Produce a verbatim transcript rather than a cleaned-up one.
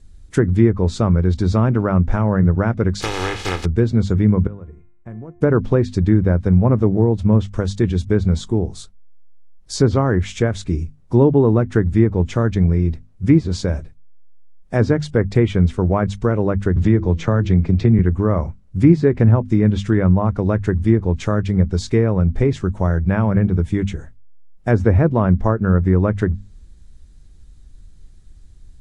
Electric Vehicle Summit is designed around powering the rapid acceleration of the business of e-mobility. And what better place to do that than one of the world's most prestigious business schools? Cezary Wrzewski, Global Electric Vehicle Charging Lead, Visa said. As expectations for widespread electric vehicle charging continue to grow, Visa can help the industry unlock electric vehicle charging at the scale and pace required now and into the future. As the headline partner of the electric